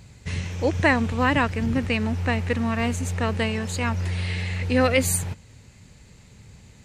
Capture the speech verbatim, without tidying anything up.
upē, un pa vairākiem gadiem upē pirmo reizi izpeldējos, jā. Jo es